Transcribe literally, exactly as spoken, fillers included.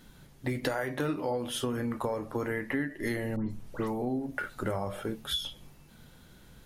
The title also incorporated improved graphics.